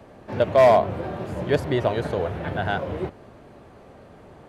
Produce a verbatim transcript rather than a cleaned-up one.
แล้วก็ ยู เอส บี สองจุดศูนย์ นะฮะ